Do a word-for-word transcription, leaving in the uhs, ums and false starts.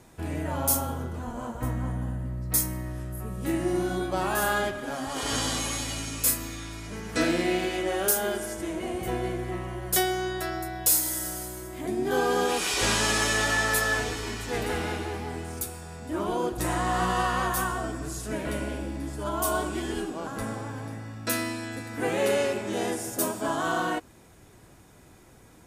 It all apart for you, my God, and greater still. And no time can test, no doubt restrains all you are, the greatness of our